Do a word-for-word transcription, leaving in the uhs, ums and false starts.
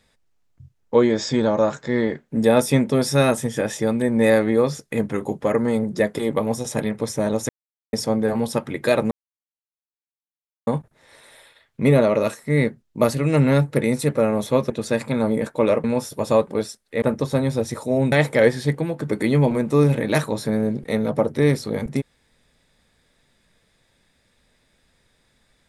Oye, sí, la verdad es que ya siento esa sensación de nervios en preocuparme, en- ya que vamos a salir pues a los exámenes donde vamos a aplicar, ¿no? Mira, la verdad es que va a ser una nueva experiencia para nosotros. Tú sabes que en la vida escolar hemos pasado pues eh, tantos años así juntos, sabes que a veces hay como que pequeños momentos de relajos en, en la parte de estudiantil.